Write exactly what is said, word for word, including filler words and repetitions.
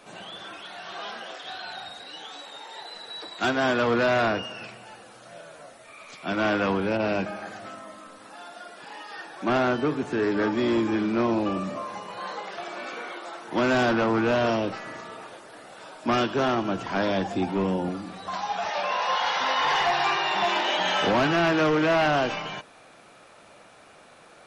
أنا لولاك أنا لولاك ما ذقت لذيذ النوم، وأنا لولاك ما قامت حياتي قوم، وأنا لولاك